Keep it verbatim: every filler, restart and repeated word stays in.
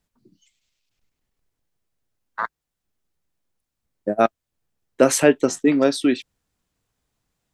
Ja, das ist halt das Ding, weißt du, ich